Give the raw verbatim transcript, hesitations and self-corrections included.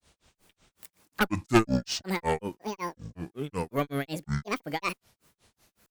somehow, you know, you know, Roman Reigns, I forgot.